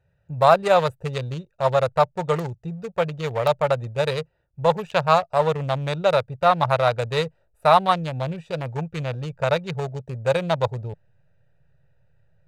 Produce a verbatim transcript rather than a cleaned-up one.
ಬಾಲ್ಯಾವಸ್ಥೆಯಲ್ಲಿ ಅವರ ತಪ್ಪುಗಳು ತಿದ್ದುಪಡಿಗೆ ಒಳಪಡದಿದ್ದರೆ ಬಹುಶಃ ಅವರು ನಮ್ಮೆಲ್ಲರ ಪಿತಾಮಹರಾಗದೆ ಸಾಮಾನ್ಯ ಮನುಷ್ಯನ ಗುಂಪಿನಲ್ಲಿ ಕರಗಿ ಹೋಗುತ್ತಿದ್ದರೆನ್ನಬಹುದು.